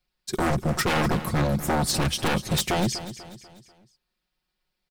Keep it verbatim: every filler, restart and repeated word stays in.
to audiocontrol dot com forward slash dark histories.